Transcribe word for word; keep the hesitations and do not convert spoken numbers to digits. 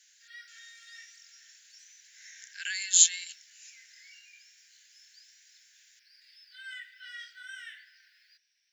Рыжий.